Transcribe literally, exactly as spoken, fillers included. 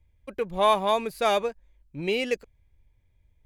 एकजुट भऽ हम सब मिल